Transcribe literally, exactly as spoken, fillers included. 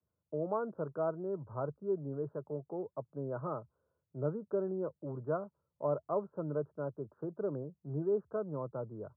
Oman सरकार ने भारतीय निवेशकों को अपने यहाँ नवीकरणीय ऊर्जा और अवसंरचना के क्षेत्र में निवेश का न्योता दिया।